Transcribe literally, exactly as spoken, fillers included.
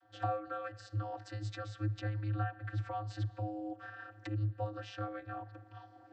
Oh no, it's not, it's just with Jamie Lang because Francis Ball didn't bother showing up.